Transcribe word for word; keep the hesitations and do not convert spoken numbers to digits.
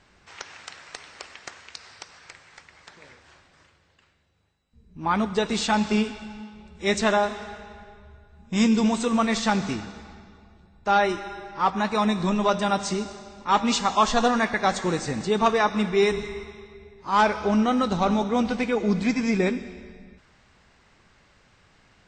মানব জাতির শান্তি, এছাড়া হিন্দু মুসলমানের শান্তি। তাই আপনাকে অনেক ধন্যবাদ জানাচ্ছি। আপনি অসাধারণ একটা কাজ করেছেন। যেভাবে আপনি বেদ আর অন্যান্য ধর্মগ্রন্থ থেকে উদ্ধৃতি দিলেন,